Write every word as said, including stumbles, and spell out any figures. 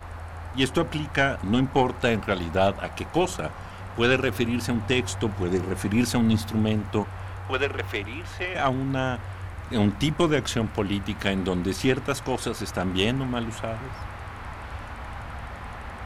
Y esto aplica, no importa en realidad a qué cosa. Puede referirse a un texto, puede referirse a un instrumento, puede referirse a, una, a un tipo de acción política en donde ciertas cosas están bien o mal usadas.